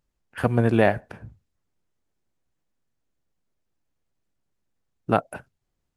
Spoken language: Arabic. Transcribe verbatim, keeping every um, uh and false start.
خمن اللاعب. لا.